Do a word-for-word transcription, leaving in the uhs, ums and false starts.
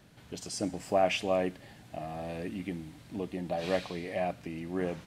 just a simple flashlight. Uh, you can look in directly at the rib